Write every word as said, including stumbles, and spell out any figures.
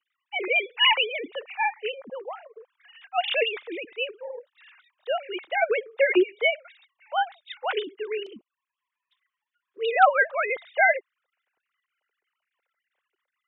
And then Patty is subtracting the one. I'll show you some examples. So if we start with thirty-six plus twenty-three, we know we're going to start